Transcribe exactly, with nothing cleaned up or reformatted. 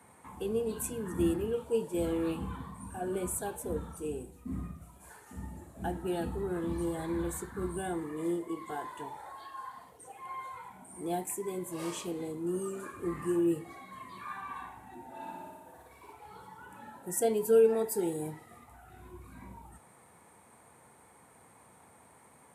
Èní ni Tuesday, èní ló pé ìjẹrin alẹ́ Saturday. Agbéra kúrò nílé a lọ sí program ní Ìbàdàn. Ní accident ń ṣẹlẹ̀ ní Ògèrè. Kò sẹ́ni tó rí mọ́tò yẹn.